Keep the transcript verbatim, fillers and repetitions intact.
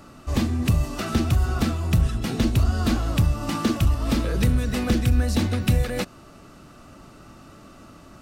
Dime, dime, dime si tú quieres.